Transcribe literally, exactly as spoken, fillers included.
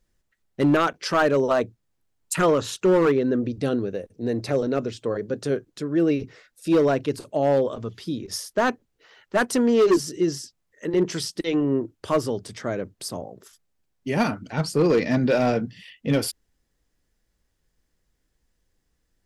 and not try to like tell a story and then be done with it and then tell another story, but to to really feel like it's all of a piece. That that to me is is an interesting puzzle to try to solve. Yeah, absolutely. And uh, you know,